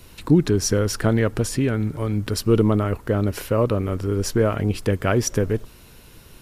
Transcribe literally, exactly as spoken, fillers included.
gut ist. Ja, das kann ja passieren und das würde man auch gerne fördern. Also das wäre eigentlich der Geist der Wettbewerb.